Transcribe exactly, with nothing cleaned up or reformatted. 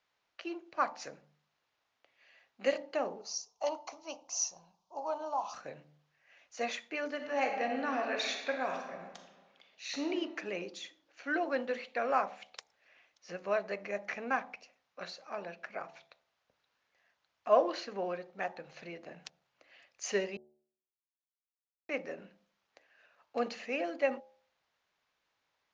Kienpatsen, Dirtaus, en kwiksen och en lachen. Zij speelden wij de nare strachen. Schneekleeds vlogen durch de Luft. Ze worden geknackt aus aller Kraft. Aus war het met dem Frieden. Zerrieden und fehl dem